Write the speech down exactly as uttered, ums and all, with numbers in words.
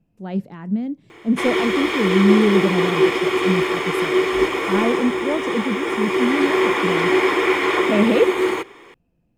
life admin. And so I think you're really going to love the tips in this episode. I am thrilled to introduce you to my market today. Hey, hey.